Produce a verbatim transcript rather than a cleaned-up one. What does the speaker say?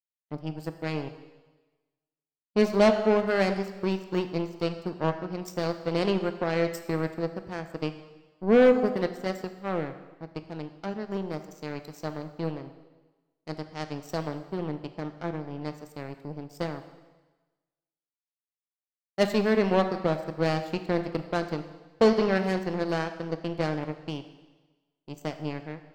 and he was afraid. His love for her and his priestly instinct to offer himself in any required spiritual capacity roared with an obsessive horror of becoming utterly necessary to someone human, and of having someone human become utterly necessary to himself. As she heard him walk across the grass, she turned to confront him, folding her hands in her lap and looking down at her feet. He sat near her,